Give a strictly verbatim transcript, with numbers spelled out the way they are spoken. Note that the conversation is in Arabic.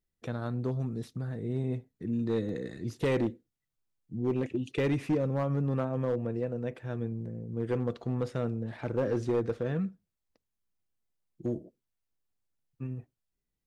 كان عندهم اسمها ايه ال- الكاري. بيقول لك الكاري فيه انواع منه ناعمه ومليانه نكهه من من غير ما تكون مثلا حراقه زياده، فاهم؟ و... مم.